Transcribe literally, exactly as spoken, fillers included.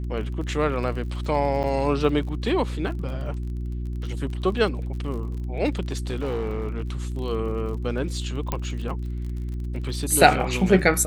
Ouais, du coup, tu vois, j'en avais pourtant jamais goûté. Au final, bah, je le fais plutôt bien. Donc, on peut, on peut tester le, le tofu euh, banane si tu veux quand tu viens. On peut essayer de le Ça faire marche, on fait nous-mêmes. comme ça.